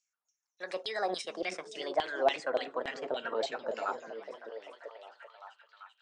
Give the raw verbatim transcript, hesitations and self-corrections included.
L'objectiu de la iniciativa és sensibilitzar els usuaris sobre la importància de la navegació en català.